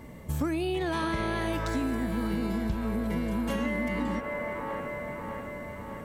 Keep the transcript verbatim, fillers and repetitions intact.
Free like you.